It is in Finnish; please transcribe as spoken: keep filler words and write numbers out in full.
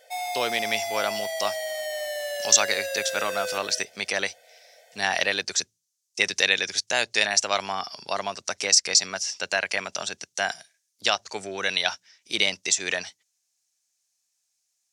toiminimi voidaan muuttaa osakeyhtiöksi veroneutraalisti, mikäli nämä edellytykset, tietyt edellytykset täyttyy. Ja näistä varmaan, varmaan tota keskeisimmät tai tärkeimmät on sitten tämä jatkuvuuden ja identtisyyden